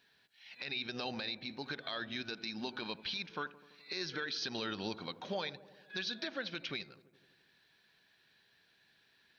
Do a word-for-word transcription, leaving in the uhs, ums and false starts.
And even though many people could argue that the look of a peatfort is very similar to the look of a coin, there's a difference between them.